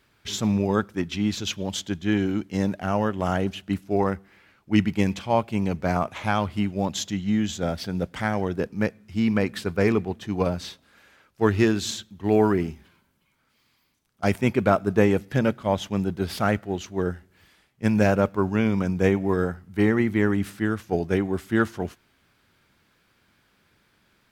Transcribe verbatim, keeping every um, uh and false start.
some work that Jesus wants to do in our lives before we begin talking about how he wants to use us and the power that he makes available to us for his glory. I think about the day of Pentecost when the disciples were in that upper room and they were very, very fearful. They were fearful